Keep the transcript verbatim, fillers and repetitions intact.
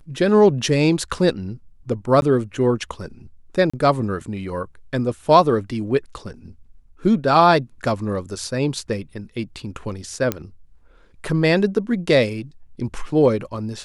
General James Clinton, the brother of George Clinton, then governor of New York, and the father of DeWitt Clinton, who died governor of the same state in eighteen twenty-seven, commanded the brigade employed on this